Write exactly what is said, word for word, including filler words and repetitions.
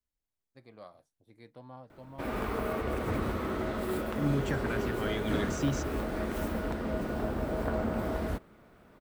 de que lo hagas. Así que toma, toma. Muchas gracias, Fabián. Sí.